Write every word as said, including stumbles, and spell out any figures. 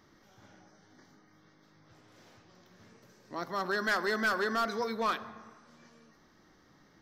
Come on, come on, rear mount, rear mount, rear mount is what we want.